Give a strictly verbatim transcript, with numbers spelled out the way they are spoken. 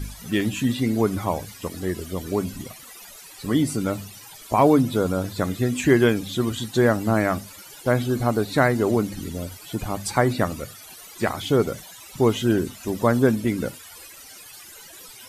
连续性问号种类的这种问题啊。什么意思呢？发问者呢想先确认是不是这样那样，但是他的下一个问题呢是他猜想的、假设的，或是主观认定的。